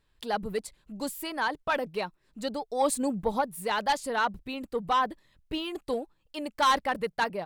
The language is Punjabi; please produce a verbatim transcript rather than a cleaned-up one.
ਕਲੱਬ ਵਿੱਚ ਗੁੱਸੇ ਨਾਲ ਭੜਕ ਗਿਆ ਜਦੋਂ ਉਸ ਨੂੰ ਬਹੁਤ ਜ਼ਿਆਦਾ ਸ਼ਰਾਬ ਪੀਣ ਤੋਂ ਬਾਅਦ ਪੀਣ ਤੋਂ ਇਨਕਾਰ ਕਰ ਦਿੱਤਾ ਗਿਆ।